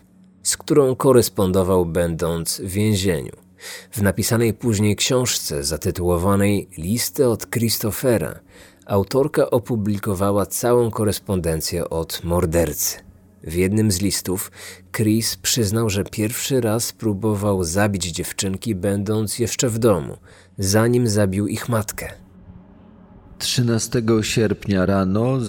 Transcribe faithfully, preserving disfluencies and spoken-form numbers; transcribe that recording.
z którą korespondował będąc w więzieniu. W napisanej później książce zatytułowanej Listy od Christophera autorka opublikowała całą korespondencję od mordercy. W jednym z listów Chris przyznał, że pierwszy raz próbował zabić dziewczynki będąc jeszcze w domu, zanim zabił ich matkę. trzynastego sierpnia rano